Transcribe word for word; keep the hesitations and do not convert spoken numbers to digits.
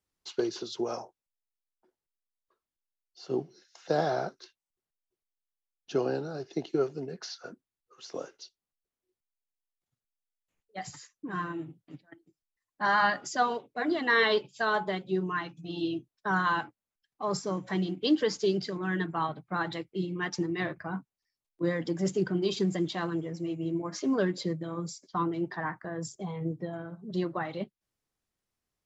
space as well. So with that, Joanna, I think you have the next set of slides. Yes. Um, uh, so Bernie and I thought that you might be uh, also finding interesting to learn about the project in Latin America, where the existing conditions and challenges may be more similar to those found in Caracas and uh, Rio Guaire.